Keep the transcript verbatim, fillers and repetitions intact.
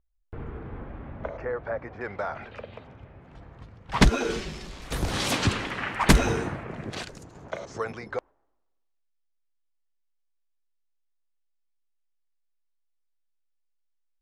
Care package inbound. Friendly go.